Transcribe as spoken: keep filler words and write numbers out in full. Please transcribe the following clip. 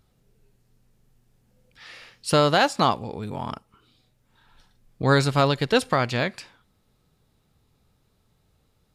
So that's not what we want. Whereas if I look at this project,